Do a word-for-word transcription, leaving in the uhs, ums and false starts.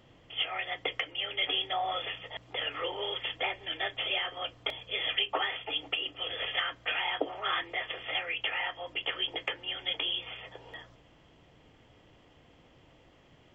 Sure that the community knows the rules that Nunatsiavut is requesting people to stop travel, unnecessary travel between the communities.